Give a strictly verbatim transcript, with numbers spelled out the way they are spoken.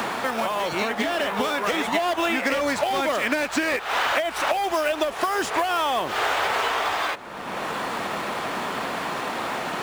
Oh, forget it. Punch. He's wobbly. You can always it's punch, over. And that's it. It's over in the first round.